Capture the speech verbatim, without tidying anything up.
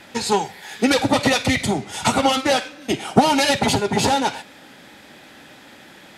Yesu, nimekupa kila kitu. Akamwambia, wewe unaye bishana bishana.